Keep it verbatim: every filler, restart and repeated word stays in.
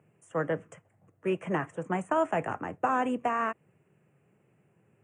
sort of to reconnect with myself. I got my body back.